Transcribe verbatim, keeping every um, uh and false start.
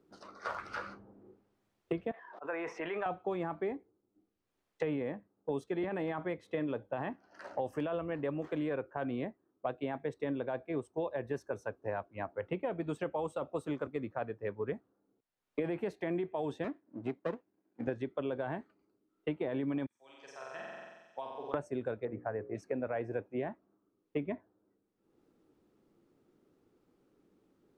ठीक है। अगर ये सीलिंग आपको यहाँ पे चाहिए तो उसके लिए है ना यहाँ पे एक स्टैंड लगता है, और फिलहाल हमने डेमो के लिए रखा नहीं है, बाकी यहाँ पे स्टैंड लगा के उसको एडजस्ट कर सकते हैं आप यहाँ पे। ठीक है, अभी दूसरे पाउच आपको सील करके दिखा देते हैं पूरे। ये देखिए स्टैंडी पाउच है, जिपर, इधर जिपर लगा है। ठीक है, एल्यूमिनियम फॉइल के साथ है, वो आपको पूरा सील करके दिखा देते हैं। इसके अंदर राइस रख दिया है। ठीक है,